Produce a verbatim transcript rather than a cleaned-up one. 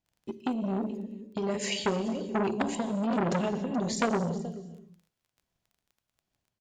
Élu et la Fiole ont enfermé le dragon de Salomon.